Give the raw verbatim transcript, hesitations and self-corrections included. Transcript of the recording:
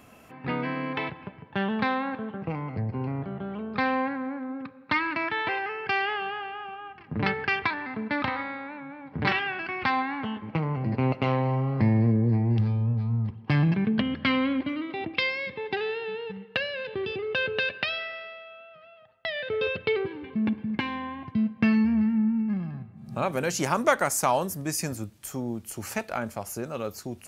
Ja, wenn euch die Hamburger Sounds ein bisschen zu, zu, zu fett einfach sind oder zu,